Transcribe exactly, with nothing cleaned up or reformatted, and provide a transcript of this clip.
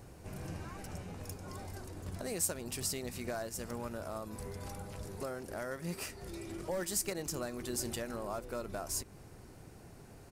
I think it's something interesting if you guys ever want to um, learn Arabic or just get into languages in general. I've got about six